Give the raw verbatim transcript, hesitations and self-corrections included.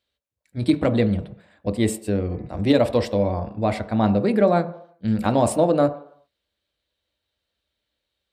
никаких проблем нету. Вот есть там, вера в то, что ваша команда выиграла, оно основано